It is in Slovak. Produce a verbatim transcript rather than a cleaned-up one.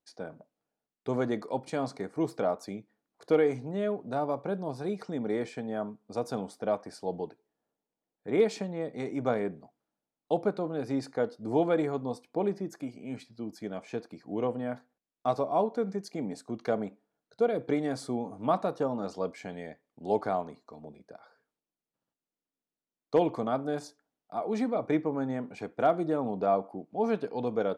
systému. To vedie k občianskej frustrácii, v ktorej hnev dáva prednosť rýchlym riešeniam za cenu straty slobody. Riešenie je iba jedno. Opätovne získať dôveryhodnosť politických inštitúcií na všetkých úrovniach, a to autentickými skutkami, ktoré prinesú hmatateľné zlepšenie v lokálnych komunitách. Toľko na dnes a už iba pripomeniem, že pravidelnú dávku môžete odoberať